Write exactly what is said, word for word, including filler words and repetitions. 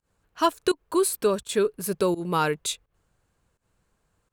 ہفتُک کُس دۄہ چھُ زٕتووُہ مارچ؟